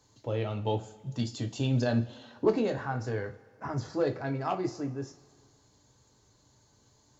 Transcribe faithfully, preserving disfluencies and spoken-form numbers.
play on both these two teams. And looking at Hans, Hans Flick, I mean, obviously this